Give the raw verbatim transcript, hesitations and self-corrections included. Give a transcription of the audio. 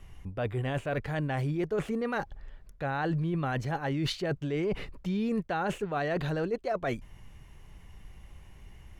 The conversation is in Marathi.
बघण्यासारखा नाहीये तो सिनेमा. काल मी माझ्या आयुष्यातले तीन तास वाया घालवले त्यापायी.